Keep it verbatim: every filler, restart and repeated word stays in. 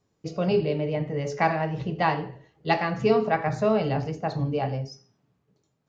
Disponible mediante descarga digital, la canción fracasó en las listas mundiales.